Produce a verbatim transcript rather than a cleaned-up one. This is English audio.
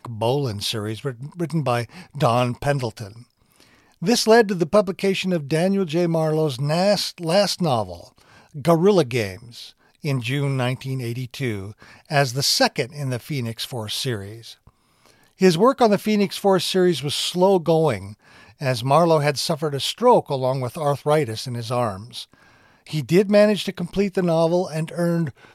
Boland series written by Don Pendleton. This led to the publication of Daniel J. Marlowe's last novel, Guerrilla Games, in June nineteen eighty-two, as the second in the Phoenix Force series. His work on the Phoenix Force series was slow going, as Marlowe had suffered a stroke along with arthritis in his arms. He did manage to complete the novel and earned